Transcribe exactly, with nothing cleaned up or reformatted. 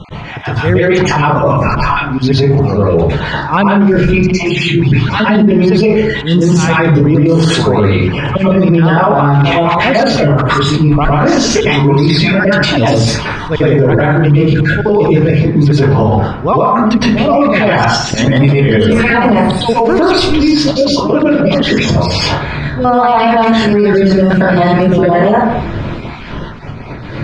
At the very top of the pop music world, on your feet takes you behind the music, inside the real story. Joining me now on podcast are Christine Broadus and Alicia Martinez, play the record-making couple in the hit musical. Welcome to Podcast. Thank you. So first, please tell us a little bit about yourself. Well, I'm actually originally from Manitoba.